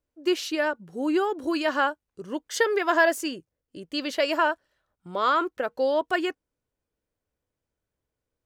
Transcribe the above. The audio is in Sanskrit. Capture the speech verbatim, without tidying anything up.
उद्दिश्य भूयो भूयः रुक्षं व्यवहरसि इति विषयः मां प्रकोपयत्।